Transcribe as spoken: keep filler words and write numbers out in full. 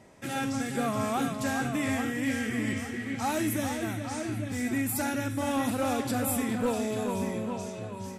نگاه کردی ای زینب دیدی سر ماه را کسی بود